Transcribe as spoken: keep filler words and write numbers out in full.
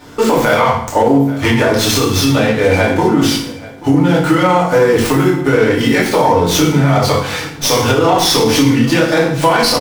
Forfatter og hende, jeg altid sidder ved siden af, Hanne Bolus. Hun kører et forløb i efteråret sytten her, altså, som hedder Social Media Advisor.